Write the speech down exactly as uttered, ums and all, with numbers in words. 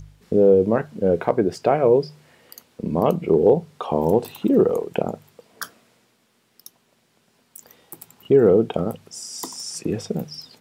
the mark, uh, copy the styles module called hero dot hero dot C S S.